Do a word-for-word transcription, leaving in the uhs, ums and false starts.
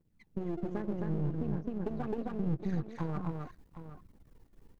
thì thực ra thì khi mà khi mà kinh doanh kinh doanh thì